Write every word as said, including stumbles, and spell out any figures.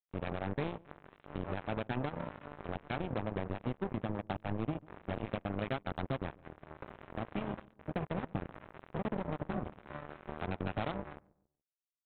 tidak berhenti, tidak pada kandang, jelas sekali bahwa gajah itu bisa melepaskan diri dari ikatan mereka kapan saja. Tapi entah kenapa, mereka tidak melakukannya. Karena penasaran,